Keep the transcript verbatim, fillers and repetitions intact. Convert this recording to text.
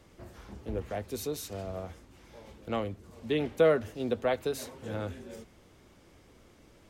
in the practices. Uh, you know, in being third in the practice, uh,